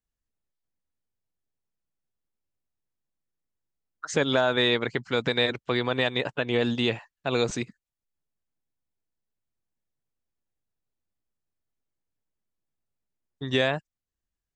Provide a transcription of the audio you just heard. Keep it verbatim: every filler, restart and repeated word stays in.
Hacer la de, por ejemplo, tener Pokémon a ni- hasta nivel diez, algo así. Ya.